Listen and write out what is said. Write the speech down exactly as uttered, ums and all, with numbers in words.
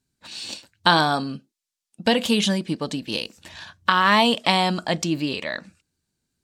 Um, but occasionally people deviate. I am a deviator.